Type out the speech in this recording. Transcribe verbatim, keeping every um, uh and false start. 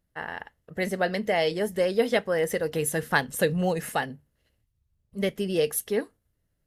a- principalmente a ellos, de ellos ya puedo decir, ok, soy fan, soy muy fan de T V X Q.